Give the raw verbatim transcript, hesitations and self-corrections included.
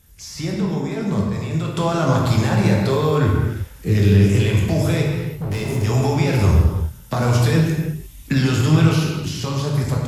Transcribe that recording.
Siendo gobierno, teniendo toda la maquinaria, todo el, el, el empuje de, de un gobierno, para usted los números son satisfactorios.